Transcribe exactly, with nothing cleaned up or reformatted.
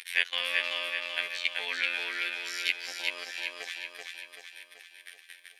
faire un petit peu le